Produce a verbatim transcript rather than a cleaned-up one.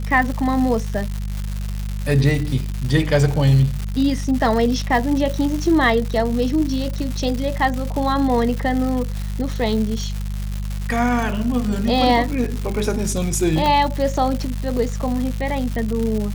casa com uma moça. É Jake. Jake casa com Amy. Isso, então, eles casam dia quinze de maio, que é o mesmo dia que o Chandler casou com a Mônica no, no Friends. Caramba, velho, nem é. pra, pra prestar atenção nisso aí. É, o pessoal tipo, pegou isso como referência do,